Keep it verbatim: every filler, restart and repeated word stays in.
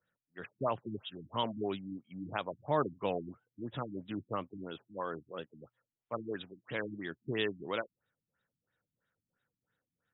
you're selfless, you're humble, you you have a heart of gold. Anytime you do something as far as like a fundraiser for charity or kids or whatever,